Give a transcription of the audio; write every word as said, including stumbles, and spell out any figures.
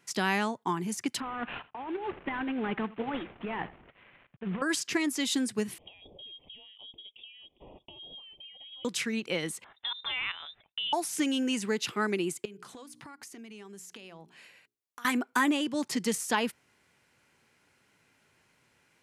style on his guitar, almost sounding like a voice, yes. The verse transitions with treat is all singing these rich harmonies in close proximity on the scale. I'm unable to decipher